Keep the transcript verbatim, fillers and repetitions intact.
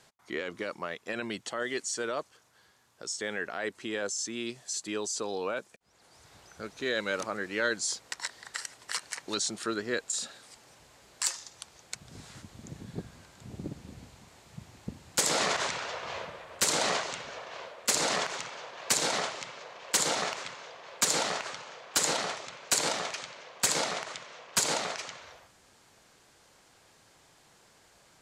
Okay, I've got my enemy target set up, a standard I P S C steel silhouette. Okay, I'm at one hundred yards. Listen for the hits.